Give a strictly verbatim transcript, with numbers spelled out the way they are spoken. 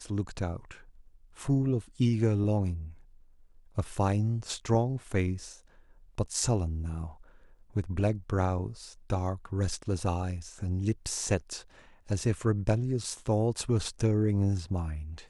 looked out, full of eager longing. A fine, strong face, but sullen now, with black brows, dark, restless eyes, and lips set as if rebellious thoughts were stirring in his mind.